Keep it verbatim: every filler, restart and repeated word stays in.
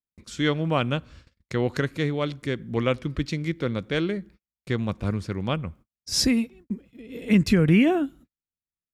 acción humana que vos crees que es igual que volarte un pichinguito en la tele que matar a un ser humano. Sí, en teoría